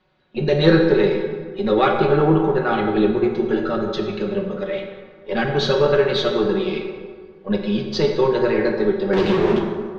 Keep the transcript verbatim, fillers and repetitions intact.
இந்த நேரத்திலே இந்த வார்த்தைகளோடு கூட நான் இவர்களை முடித்து உங்களுக்காக ஜெபிக்க விரும்புகிறேன். என் அன்பு சகோதரனே, சகோதரியே, உனக்கு இச்சை தோன்றுகிற இடத்தை விட்டு விலகி